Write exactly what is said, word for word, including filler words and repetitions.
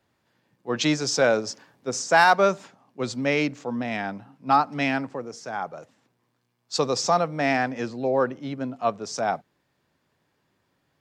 where Jesus says, the Sabbath was made for man, not man for the Sabbath. So the Son of Man is Lord even of the Sabbath.